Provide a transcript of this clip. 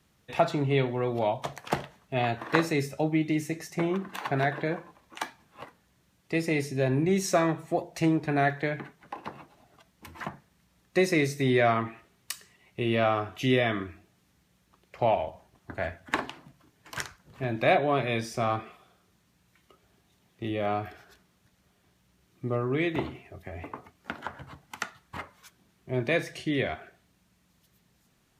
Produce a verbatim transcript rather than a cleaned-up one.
touching here very well. And this is O B D sixteen connector. This is the Nissan fourteen connector. This is the uh, a uh, G M twelve. Okay. And that one is uh, the uh, Meridi. Okay. And that's Kia.